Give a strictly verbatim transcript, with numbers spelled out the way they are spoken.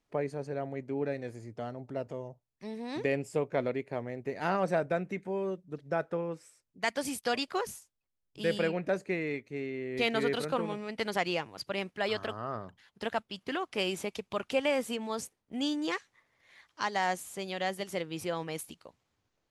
paisas era muy dura y necesitaban un plato Ujú. denso calóricamente. Ah, o sea, dan tipo d- datos Datos históricos de y preguntas que, que, que que de nosotros pronto uno. comúnmente nos haríamos. Por ejemplo, hay otro, Ah, otro capítulo que dice que ¿por qué le decimos niña a las señoras del servicio doméstico?